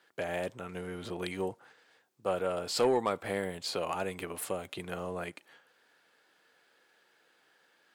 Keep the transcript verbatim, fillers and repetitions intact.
bad and I knew it was illegal. But uh, so were my parents, so I didn't give a fuck, you know, like,